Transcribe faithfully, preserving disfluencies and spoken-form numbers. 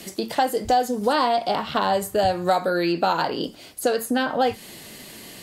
Because it does wet, it has the rubbery body. So it's not like